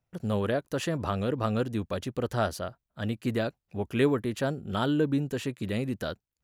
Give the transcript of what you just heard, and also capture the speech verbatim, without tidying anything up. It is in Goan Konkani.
न्हवऱ्याक तशें भांगर भांगर दिवपाची प्रथा आसा, आनी कित्याक, व्हंकले वटेच्यान नाल्ल बीन तशें कितेंय दितात.